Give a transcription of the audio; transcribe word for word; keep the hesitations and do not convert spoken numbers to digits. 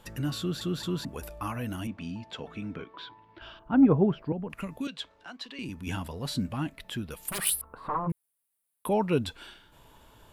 in association with R N I B Talking Books. I'm your host, Robert Kirkwood, and today we have a listen back to the first recorded